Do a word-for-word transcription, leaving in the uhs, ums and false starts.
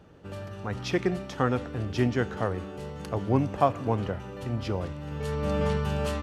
My chicken, turnip and ginger curry, a one-pot wonder. Enjoy.